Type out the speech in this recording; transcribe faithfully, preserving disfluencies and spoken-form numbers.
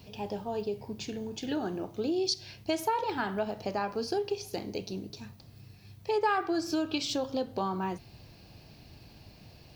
کده‌های کوچولو موچولو و نقلیش پسری همراه پدر بزرگش زندگی میکرد. پدر بزرگ شغل بامزه